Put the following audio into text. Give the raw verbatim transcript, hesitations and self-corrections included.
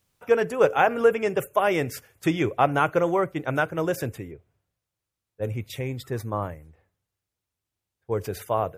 going to do it. I'm living in defiance to you. I'm not going to work. I'm not going to listen to you. Then he changed his mind towards his father.